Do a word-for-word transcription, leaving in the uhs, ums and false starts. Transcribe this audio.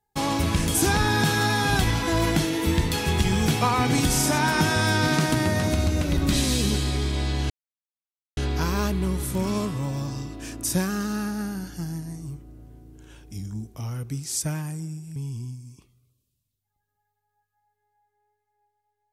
You are beside me. I know for all time you are beside me.